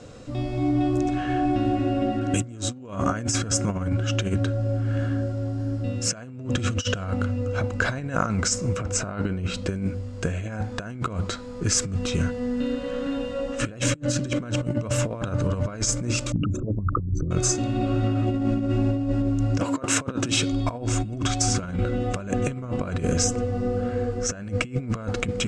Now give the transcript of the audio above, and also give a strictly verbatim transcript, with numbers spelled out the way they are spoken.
In Jesua eins Vers neun steht: Sei mutig und stark, hab keine Angst und verzage nicht, denn der Herr, dein Gott, ist mit dir. Vielleicht fühlst du dich manchmal überfordert oder weißt nicht, wie du vorankommen sollst. Doch Gott fordert dich auf, mutig zu sein, weil er immer bei dir ist. Seine Gegenwart gibt dir